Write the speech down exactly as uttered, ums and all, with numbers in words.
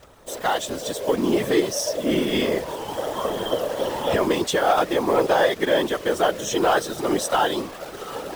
As caixas disponíveis e realmente a demanda é grande, apesar dos ginásios não estarem